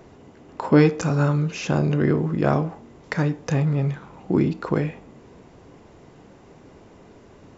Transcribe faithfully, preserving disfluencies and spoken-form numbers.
Kueh Talam Shan Rui Yao Cai Tang and Chwee Kueh